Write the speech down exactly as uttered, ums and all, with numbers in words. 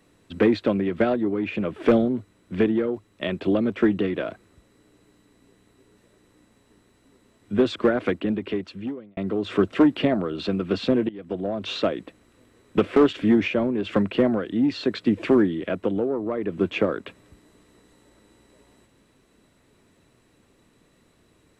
based on the evaluation of film, video, and telemetry data. This graphic indicates viewing angles for three cameras in the vicinity of the launch site. The first view shown is from camera E sixty-three at the lower right of the chart.